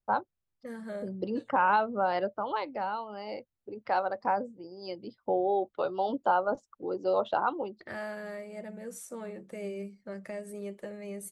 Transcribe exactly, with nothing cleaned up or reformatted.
sabe? Aham. Brincava, era tão legal, né? Brincava na casinha, de roupa, montava as coisas, eu gostava muito. Ai, era meu sonho ter uma casinha também assim.